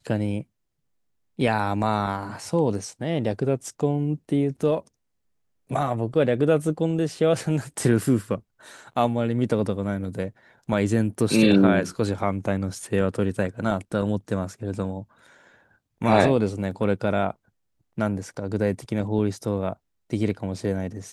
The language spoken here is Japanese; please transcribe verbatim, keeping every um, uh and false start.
かに。いやーまあ、そうですね。略奪婚っていうと、まあ僕は略奪婚で幸せになってる夫婦はあんまり見たことがないので、まあ依然としうて、はい、ん。少し反対の姿勢は取りたいかなとは思ってますけれども。まあはい。そうですね。これから何ですか、具体的な法律等ができるかもしれないです